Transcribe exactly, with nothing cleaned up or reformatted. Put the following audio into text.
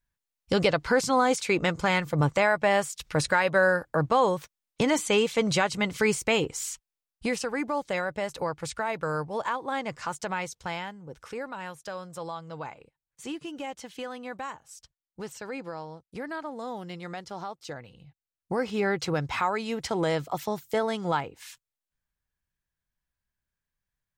You'll get a personalized treatment plan from a therapist, prescriber, or both in a safe and judgment-free space. Your Cerebral therapist or prescriber will outline a customized plan with clear milestones along the way, so you can get to feeling your best. With Cerebral, you're not alone in your mental health journey. We're here to empower you to live a fulfilling life.